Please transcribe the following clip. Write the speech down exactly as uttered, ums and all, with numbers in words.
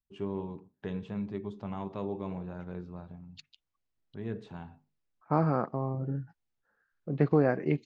जो टेंशन थी, कुछ तनाव था, वो कम हो जाएगा इस बारे में। तो ये अच्छा है। हाँ हाँ। और देखो यार, एक